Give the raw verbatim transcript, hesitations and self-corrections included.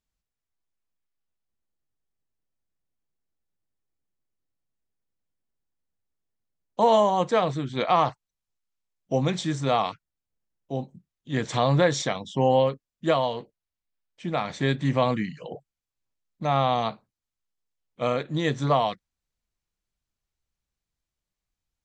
哦，这样是不是啊？我们其实啊，我也常常在想说要去哪些地方旅游。那呃，你也知道，